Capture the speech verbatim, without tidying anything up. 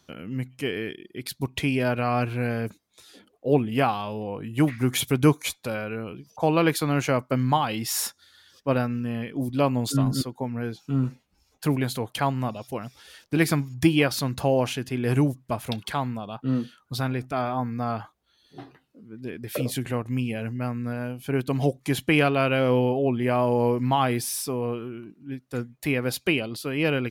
mycket exporterar olja och jordbruksprodukter. Kolla liksom när du köper majs, vad den är odlad någonstans, mm. så kommer det mm. troligen stå Kanada på den. Det är liksom det som tar sig till Europa från Kanada. Mm. Och sen lite andra, det, det finns ju klart mer, men förutom hockeyspelare och olja och majs och lite tv-spel så är det liksom